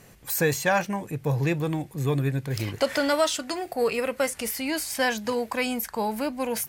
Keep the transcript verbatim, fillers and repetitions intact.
всеосяжну і поглиблену зону вільної торгівлі. Тобто, на вашу думку, Європейський Союз все ж до українського вибору